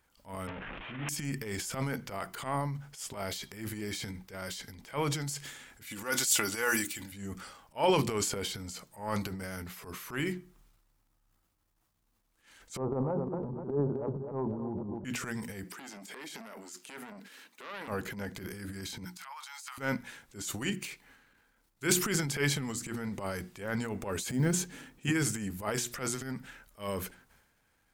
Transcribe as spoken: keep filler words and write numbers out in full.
on b c a summit dot com slash aviation dash intelligence. If you register there, you can view all of those sessions on demand for free. So as I mentioned, today's episode we will be featuring a presentation that was given during our Connected Aviation Intelligence event this week. This presentation was given by Daniel Barcenas. He is the Vice President of